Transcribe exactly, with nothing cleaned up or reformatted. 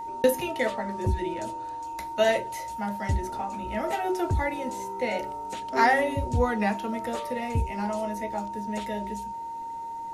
the skincare part of this video. But my friend just called me and we're gonna go to a party instead. I wore natural makeup today and I don't want to take off this makeup just